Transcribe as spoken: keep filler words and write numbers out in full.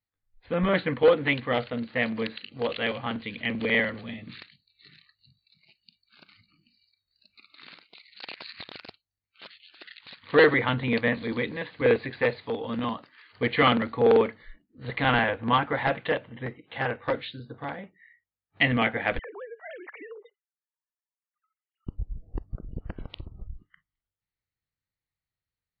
So the most important thing for us to understand was what they were hunting and where and when. For every hunting event we witnessed, whether successful or not, we try and record the kind of microhabitat that the cat approaches the prey, and the microhabitat.